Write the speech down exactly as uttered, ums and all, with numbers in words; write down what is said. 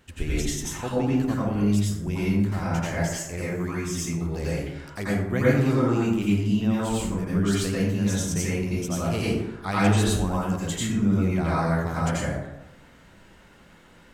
based helping companies win contracts every single day. I regularly get emails from members thanking us and saying things like, hey, I just won a two million dollars contract.